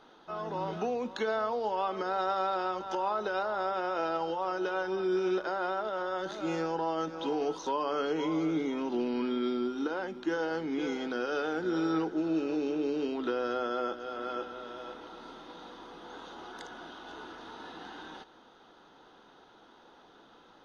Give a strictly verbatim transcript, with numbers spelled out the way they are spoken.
ربك وما قلى وللآخرة خير لك من الأولى